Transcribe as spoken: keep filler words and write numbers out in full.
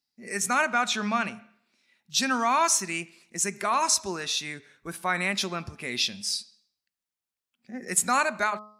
It's not about your money. Generosity is a gospel issue with financial implications. Okay? It's not about